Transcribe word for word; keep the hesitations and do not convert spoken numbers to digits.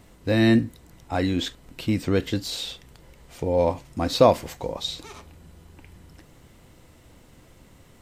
Then I use Keith Richards for myself, of course.